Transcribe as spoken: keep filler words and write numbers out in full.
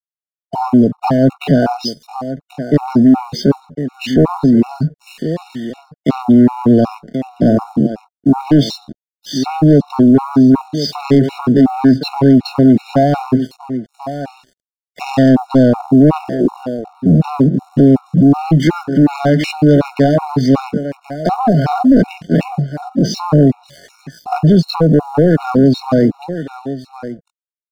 On the podcast, introduce it, show you, and you like it that way. Just see it to really stay for the year twenty twenty-five, and uh, with uh, the, the major reaction that I got was like, oh, how much man, so I just said it there, it was like, it was like,